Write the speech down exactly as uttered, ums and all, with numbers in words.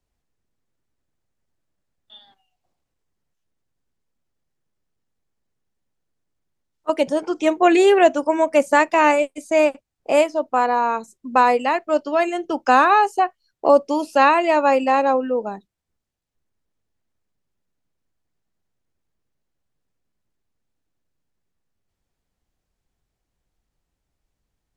Ok, entonces tu tiempo libre, tú como que sacas ese, eso para bailar, pero tú bailas en tu casa o tú sales a bailar a un lugar.